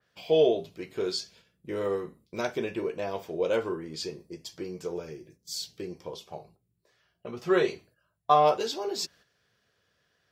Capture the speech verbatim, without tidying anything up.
hold because you're not going to do it now for whatever reason. It's being delayed. It's being postponed. Number three, uh, this one is